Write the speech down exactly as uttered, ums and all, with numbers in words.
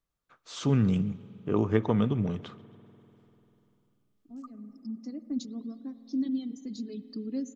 Sunin. Eu recomendo muito. Olha, interessante, vou colocar aqui na minha lista de leituras.